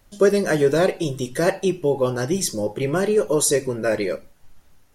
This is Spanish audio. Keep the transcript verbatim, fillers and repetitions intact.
Pueden ayudar indicar hipogonadismo primario o secundario.